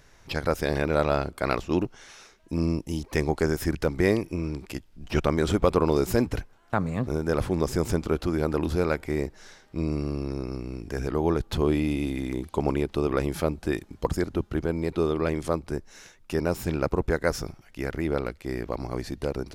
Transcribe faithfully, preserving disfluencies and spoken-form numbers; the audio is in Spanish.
Muchas gracias en general a Canal Sur. Y tengo que decir también que yo también soy patrono de Centre. También. De la Fundación Centro de Estudios Andaluces, a la que mmm, desde luego le estoy como nieto de Blas Infante. Por cierto, el primer nieto de Blas Infante que nace en la propia casa, aquí arriba, la que vamos a visitar dentro